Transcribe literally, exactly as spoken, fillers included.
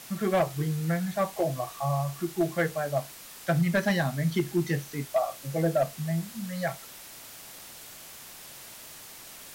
ก็คือแบบวินแม่งชอบโกงราคาคือกูเคยไปแบบแต่นี้ไปสยามแม่งคิดกูเจ็ดสิบอ่ะกูก็เลยแบบไม่ไม่อยาก